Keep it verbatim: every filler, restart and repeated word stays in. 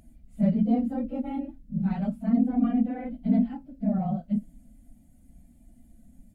Sedatives are given, vital signs are monitored, and an epidural is